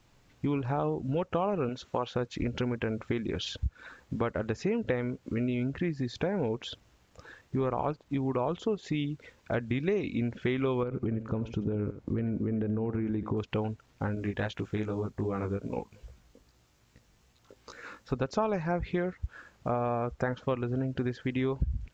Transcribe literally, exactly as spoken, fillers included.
you will have more tolerance for such intermittent failures. But at the same time, when you increase these timeouts, you are all you would also see a delay in failover when it comes to the when when the node really goes down and it has to fail over to another node. So that's all I have here. Uh, thanks for listening to this video.